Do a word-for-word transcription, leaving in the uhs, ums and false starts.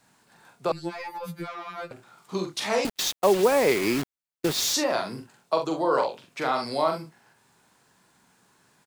the Lamb of God who takes away the sin of the world. John one,